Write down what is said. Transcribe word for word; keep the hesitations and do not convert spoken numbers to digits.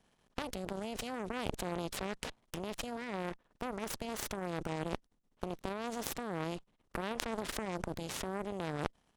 I do believe you are right, Johnny Chuck, and if you are, there must be a story about it. And if there is a story, Grandfather Frog will be sure to know it.